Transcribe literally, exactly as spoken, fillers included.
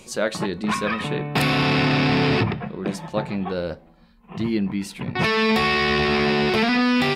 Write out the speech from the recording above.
It's actually a D seven shape, but we're just plucking the D and B strings.